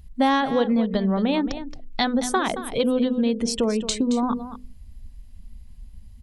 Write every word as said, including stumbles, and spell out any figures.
That wouldn't have been romantic, and besides, it would have made the story too long.